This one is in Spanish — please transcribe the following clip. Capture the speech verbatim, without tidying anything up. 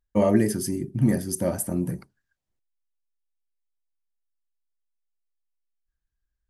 Probable, eso sí, me asusta bastante.